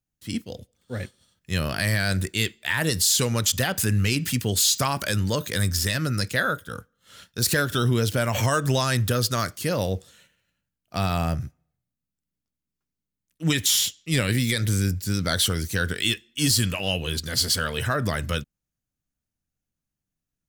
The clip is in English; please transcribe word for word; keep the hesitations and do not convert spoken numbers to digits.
people. Right. You know, and it added so much depth and made people stop and look and examine the character. This character who has been a hard line does not kill. Um, which, you know, if you get into the, to the backstory of the character, it isn't always necessarily hardline, but